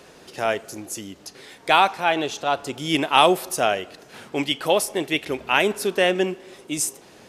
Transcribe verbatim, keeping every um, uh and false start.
sieht, gar keine Strategien aufzeigt, um die Kostenentwicklung einzudämmen, ist